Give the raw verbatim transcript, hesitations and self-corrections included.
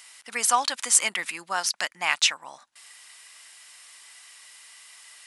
The result of this interview was but natural.